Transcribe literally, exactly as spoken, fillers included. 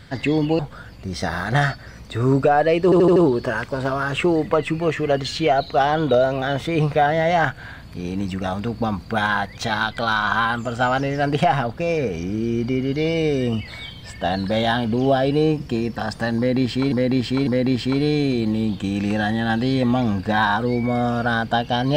Jumbo di sana juga ada itu traktor sawah super jumbo sudah disiapkan dengan singkanya ya. Ini juga untuk membaca lahan persawahan ini nanti ya. Oke, diding standby yang dua ini kita standby di sini, di sini, di sini. Ini gilirannya nanti menggaru meratakannya.